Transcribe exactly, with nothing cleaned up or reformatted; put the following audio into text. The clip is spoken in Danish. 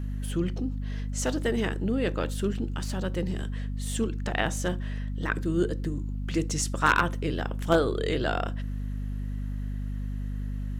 sulten. Så er der den her, nu er jeg godt sulten, og så er der den her sult, der er så langt ude, at du bliver desperat, eller vred, eller